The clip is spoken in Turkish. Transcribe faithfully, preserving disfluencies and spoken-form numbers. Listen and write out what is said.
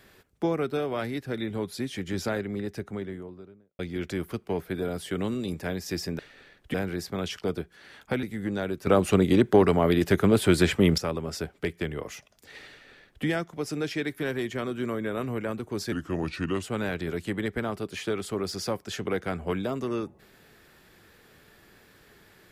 Bu arada Vahit Halilhodzic, Cezayir milli takımıyla yollarını ayırdığı Futbol Federasyonu'nun internet sitesinde resmen açıkladı. Halil iki günlerde Trabzon'a gelip Bordo Mavili takımla sözleşme imzalaması bekleniyor. Dünya Kupası'nda çeyrek final heyecanı dün oynanan Hollanda-Costa Rica maçıyla sona erdi. Rakibini penaltı atışları sonrası saf dışı bırakan Hollandalı